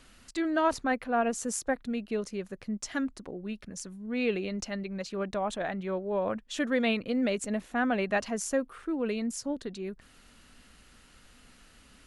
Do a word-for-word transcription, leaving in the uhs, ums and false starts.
Do not, my Clara, suspect me guilty of the contemptible weakness of really intending that your daughter and your ward should remain inmates in a family that has so cruelly insulted you.